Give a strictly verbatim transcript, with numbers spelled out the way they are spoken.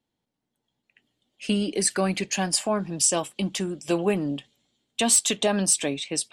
He is going to transform himself into the wind, just to demonstrate his